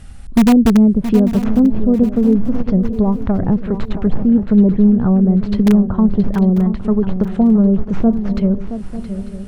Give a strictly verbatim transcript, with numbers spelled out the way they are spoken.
We then began to feel that some sort of a resistance blocked our efforts to proceed from the dream element to the unconscious element for which the former is the substitute.